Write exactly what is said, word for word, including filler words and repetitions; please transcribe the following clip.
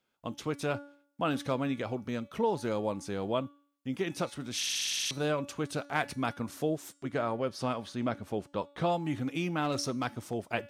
on Twitter. My name's Carl Main. You get hold of me on claw zero one zero one. You can get in touch with the sh there on Twitter at Mac and Forth. We got our website, obviously, mac and forth dot com. You can email us at mac and forth at